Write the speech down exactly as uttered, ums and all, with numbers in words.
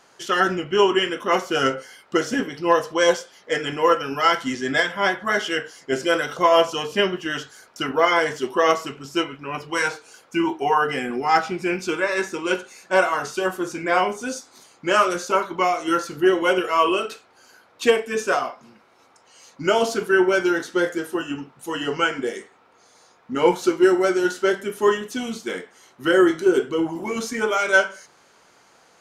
starting to build in across the Pacific Northwest and the Northern Rockies, and that high pressure is going to cause those temperatures to rise across the Pacific Northwest through Oregon and Washington. So that is a look at our surface analysis. Now let's talk about your severe weather outlook. Check this out. No severe weather expected for you for your Monday. No severe weather expected for your Tuesday. Very good, but we will see a lot of